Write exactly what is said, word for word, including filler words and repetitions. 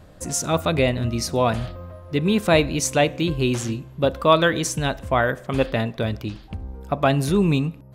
is off again on this one. The Mi five is slightly hazy, but color is not far from the ten twenty. Upon zooming,